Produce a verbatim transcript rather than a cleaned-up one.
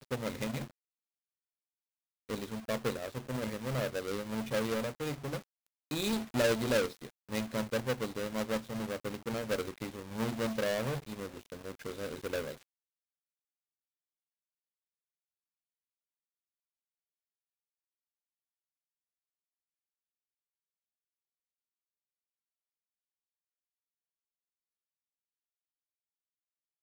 como el genio. Él es un papelazo como el genio, la verdad le dio mucha vida a la película. Y La Bella y la Bestia. Me encanta el papel de Emma Watson en la película, me parece que hizo un muy buen trabajo y me gustó mucho ese, ese live action.